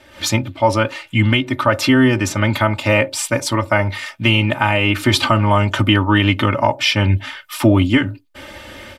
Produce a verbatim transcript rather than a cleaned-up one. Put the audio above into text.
percent deposit, you meet the criteria, there's some income caps, that sort of thing, then a first home loan could be a really good option for you.